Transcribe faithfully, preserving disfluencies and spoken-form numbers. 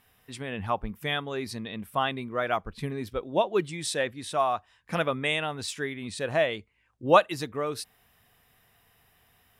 and helping families and, and finding right opportunities. But what would you say if you saw kind of a man on the street and you said, hey, what is a growth